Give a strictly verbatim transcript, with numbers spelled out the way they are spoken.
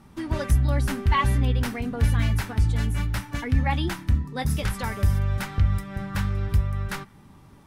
We will explore some fascinating rainbow science questions. Are you ready? Let's get started.